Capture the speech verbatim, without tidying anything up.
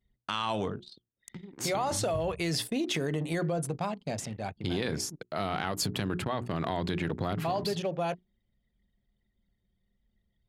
hours. He also is featured in Earbuds, the podcasting documentary. He is. Uh, out September twelfth on all digital platforms. All digital platforms.